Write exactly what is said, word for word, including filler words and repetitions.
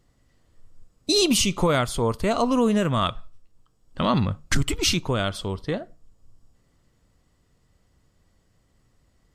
İyi bir şey koyarsa ortaya alır oynarım abi. Tamam mı? Kötü bir şey koyarsa ortaya